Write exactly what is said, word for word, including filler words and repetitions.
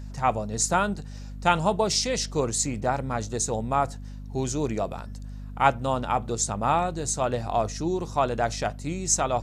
توانستند تنها با شش کرسی در مجلس امت حضور یابند. عدنان عبدالصمد، صالح عاشور، خالد الشتی، صلاح